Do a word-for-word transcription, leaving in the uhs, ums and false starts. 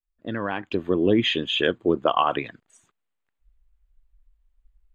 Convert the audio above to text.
Interactive relationship with the audience.